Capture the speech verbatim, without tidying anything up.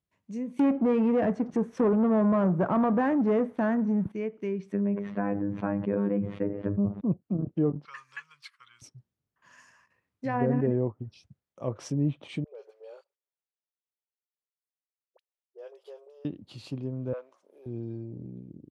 Cinsiyetle ilgili açıkçası sorunum olmazdı ama bence sen cinsiyet değiştirmek isterdin sanki öyle hissettim. Yok canım, nereden çıkarıyorsun? Yani Ben de hani yok hiç. Aksini hiç düşünmedim ya. Yani kendi kişiliğimden, eee